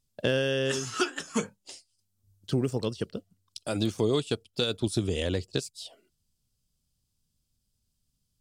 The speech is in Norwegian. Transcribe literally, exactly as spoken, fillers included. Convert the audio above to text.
Eh, tror du folk hadde kjøpt det? Du får jo kjøpt to C V elektrisk.